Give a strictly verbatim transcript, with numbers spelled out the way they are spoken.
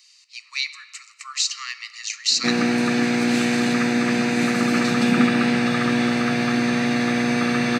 He wavered for the first time in his recital.